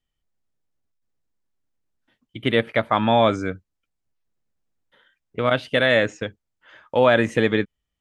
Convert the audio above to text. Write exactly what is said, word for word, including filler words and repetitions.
Que queria ficar famosa. Eu acho que era essa. Ou era de celebridade.